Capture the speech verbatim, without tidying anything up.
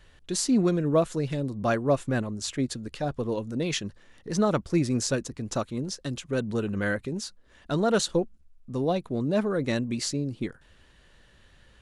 To see women roughly handled by rough men on the streets of the capital of the nation is not a pleasing sight to Kentuckians and to red-blooded Americans, and let us hope the like will never again be seen here.